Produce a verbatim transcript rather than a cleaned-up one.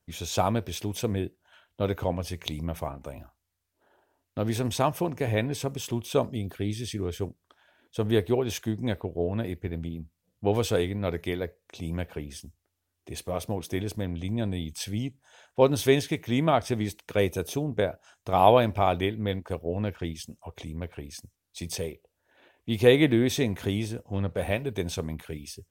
viser samme beslutsomhed, når det kommer til klimaforandringer. Når vi som samfund kan handle så beslutsomt i en krisesituation, som vi har gjort i skyggen af coronaepidemien, hvorfor så ikke, når det gælder klimakrisen? Det spørgsmål stilles mellem linjerne i et tweet, hvor den svenske klimaaktivist Greta Thunberg drager en parallel mellem coronakrisen og klimakrisen. Citat: Vi kan ikke løse en krise uden at behandle den som en krise.